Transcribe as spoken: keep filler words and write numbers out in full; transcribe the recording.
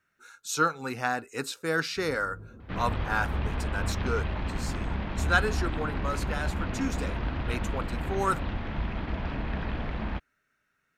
certainly had its fair share of athletes, and that's good to see. So that is your Morning Buzzcast for Tuesday, May twenty-fourth.